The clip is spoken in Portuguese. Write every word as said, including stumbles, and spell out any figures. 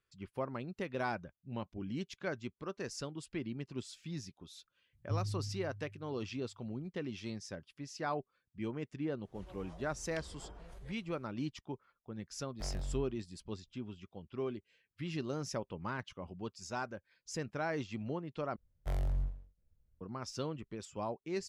de forma integrada uma política de proteção dos perímetros físicos. Ela associa a tecnologias como inteligência artificial, biometria no controle de acessos, vídeo analítico, conexão de sensores, dispositivos de controle, vigilância automática robotizada, centrais de monitoramento, formação de pessoal especializado